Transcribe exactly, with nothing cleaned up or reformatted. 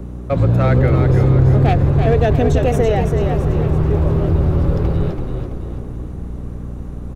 Of a taco. Okay, here we go. Kimchi quesadilla.